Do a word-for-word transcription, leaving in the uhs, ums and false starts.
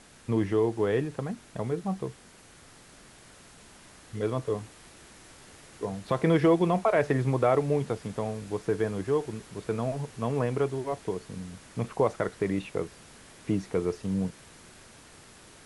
No jogo é ele também? É o mesmo ator. O mesmo ator. Bom, só que no jogo não parece, eles mudaram muito, assim. Então você vê no jogo, você não, não lembra do ator, assim. Não ficou as características físicas, assim, muito.